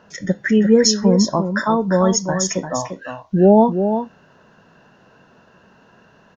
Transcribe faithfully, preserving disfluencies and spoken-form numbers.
the previous, the previous home, home of Cowboys, of Cowboys basketball, basketball war, war